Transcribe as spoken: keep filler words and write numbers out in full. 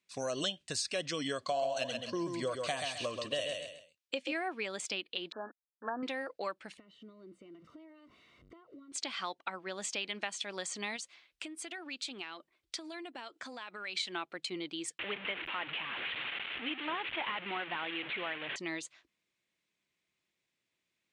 For a link to schedule your call and improve your cash flow today. If you're a real estate agent, lender, or professional in Santa Clara that wants to help our real estate investor listeners, consider reaching out to learn about collaboration opportunities with this podcast. We'd love to add more value to our listeners,